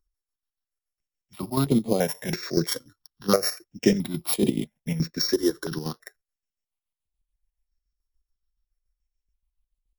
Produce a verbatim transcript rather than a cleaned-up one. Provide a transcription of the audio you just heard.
The word implies good fortune. Thus, Gengu City means the city of good luck.